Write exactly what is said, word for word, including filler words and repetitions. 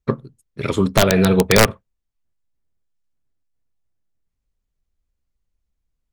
resultaba en algo peor.